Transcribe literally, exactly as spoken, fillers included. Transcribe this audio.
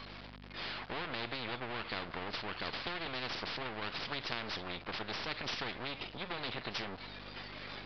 Or maybe you have a workout goal to work out thirty minutes before work three times a week, but for the second straight week, you've only hit the gym